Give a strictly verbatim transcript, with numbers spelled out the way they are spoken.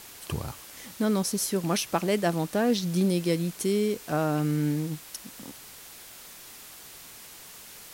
histoire. Non, non, c'est sûr. Moi, je parlais davantage d'inégalité... Euh...